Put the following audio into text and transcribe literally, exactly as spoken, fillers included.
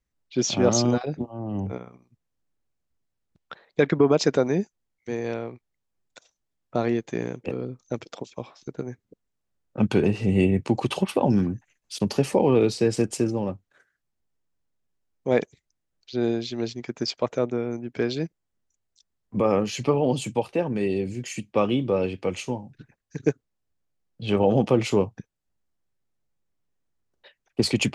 Je suis Ah, Arsenal. Euh, quelques beaux matchs cette année, mais euh, Paris était un peu, un peu trop fort cette année. un peu, et beaucoup trop fort même. Ils sont très forts euh, c'est- cette saison-là. Ouais, je- j'imagine que tu es supporter de- du P S G. Bah, je suis pas vraiment supporter, mais vu que je suis de Paris, bah, j'ai pas le choix, hein. J'ai vraiment pas le choix. Qu'est-ce que tu